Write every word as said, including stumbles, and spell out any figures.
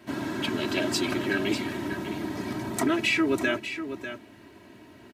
Turn that down so you can hear me. I'm not sure what that. Sure what that.